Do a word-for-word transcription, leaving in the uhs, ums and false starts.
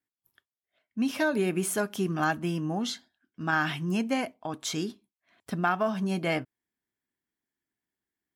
Michal je vysoký mladý muž, má hnedé oči, tmavo hnedé.